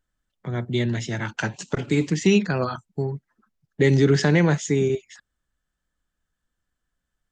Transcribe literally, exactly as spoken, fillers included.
pengabdian masyarakat. Seperti itu sih kalau aku. Dan jurusannya masih